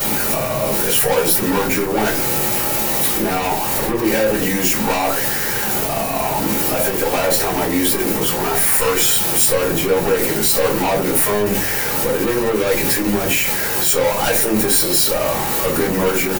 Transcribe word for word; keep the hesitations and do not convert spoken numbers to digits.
uh, as far as the merger went. Now, I really haven't used Rock. Um, I think the last time I used it was when I first started jailbreaking and started modding the phone, but I didn't really like it too much. So I think this is uh, a good merger.